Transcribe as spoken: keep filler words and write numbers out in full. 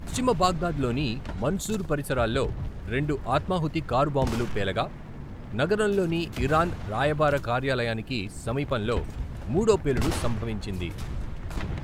పశ్చిమ బాగ్దాద్లోని మన్సూర్ పరిసరాల్లో రెండు ఆత్మాహుతి కారు బాంబులు పేలగా, నగరంలోని ఇరాన్ రాయబార కార్యాలయానికి సమీపంలో మూడో పేలుడు సంభవించింది.